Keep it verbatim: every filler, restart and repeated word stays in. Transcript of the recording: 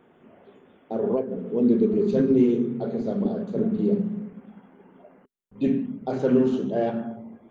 arrab wanda daga can ne aka samu a tarbiyya duk asalinsu ɗaya